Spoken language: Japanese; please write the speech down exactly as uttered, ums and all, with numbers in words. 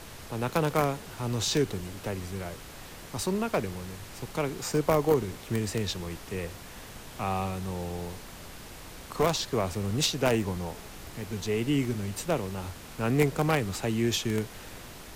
まあ、なかなかあのシュートに至りづらい、まあ、その中でもねそこからスーパーゴール決める選手もいて、あの詳しくはその西大吾の、えっと、J リーグのいつだろうな何年か前の最優秀